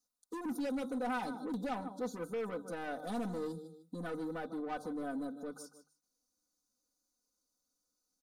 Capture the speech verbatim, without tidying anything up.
Even if you have nothing to hide. Well, you don't. Just your favorite uh, anime, you know, that you might be watching there on Netflix.